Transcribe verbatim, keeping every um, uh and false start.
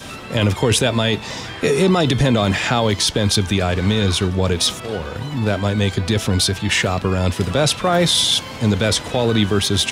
And of course, that might, it might depend on how expensive the item is or what it's for. That might make a difference if you shop around for the best price and the best quality versus